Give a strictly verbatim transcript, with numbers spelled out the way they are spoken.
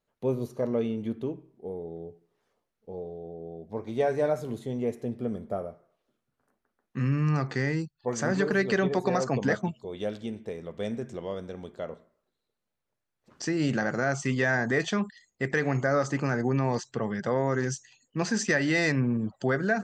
Puedes buscarlo ahí en YouTube o, o porque ya, ya la solución ya está implementada. Mm, ok. Porque ¿Sabes? Yo incluso si creí que lo era un quieres poco hacer más complejo. automático y alguien te lo vende, te lo va a vender muy caro. Sí, la verdad, sí, ya. De hecho, he preguntado así con algunos proveedores. No sé si ahí en Puebla